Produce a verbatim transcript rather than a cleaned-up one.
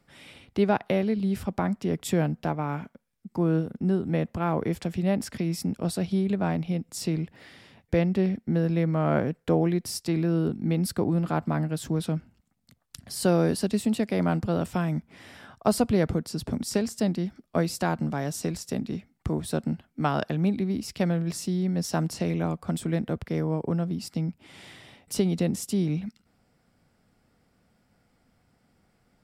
Det var alle lige fra bankdirektøren, der var gået ned med et brag efter finanskrisen, og så hele vejen hen til bandemedlemmer, dårligt stillede mennesker uden ret mange ressourcer. Så, så det synes jeg gav mig en bred erfaring. Og så blev jeg på et tidspunkt selvstændig, og i starten var jeg selvstændig på sådan meget almindelig vis, kan man vel sige, med samtaler, konsulentopgaver, undervisning, ting i den stil.